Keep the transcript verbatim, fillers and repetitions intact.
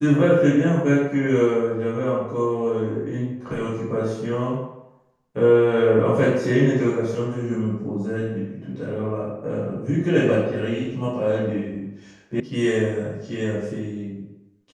C'est vrai, c'est bien vrai que euh, j'avais encore euh, une préoccupation. Euh, en fait, c'est une interrogation que je me posais depuis tout à l'heure là. Euh, vu que les batteries, tu m'as parlé de qui est qui est fait